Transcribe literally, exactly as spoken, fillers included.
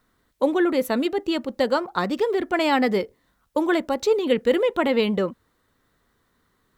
உங்களுடைய சமீபத்திய புத்தகம் அதிகம் விற்பனையானது, உங்களைப் பற்றி நீங்கள் பெருமைப்பட வேண்டும்.